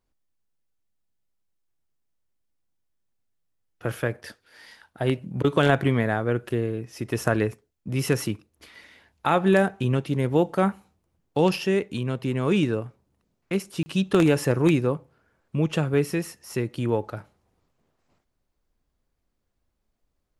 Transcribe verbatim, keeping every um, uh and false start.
Perfecto. Ahí voy con la primera, a ver que, si te sale. Dice así, habla y no tiene boca, oye y no tiene oído. Es chiquito y hace ruido, muchas veces se equivoca.